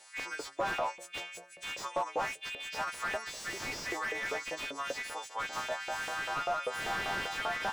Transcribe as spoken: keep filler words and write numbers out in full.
Well, long way. Tell a friend, B B C Radio, ninety-four point nine.